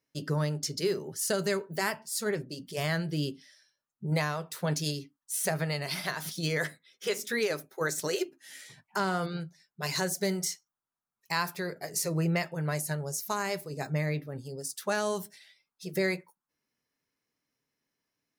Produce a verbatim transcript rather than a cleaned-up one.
he going to do? So there, that sort of began the now twenty-seven and a half year history of poor sleep. Um, my husband, after, so we met when my son was five, we got married when he was twelve. He very